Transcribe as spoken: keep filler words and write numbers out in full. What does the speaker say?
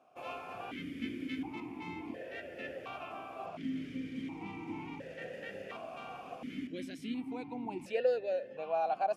Pues así fue como el cielo de Guadalajara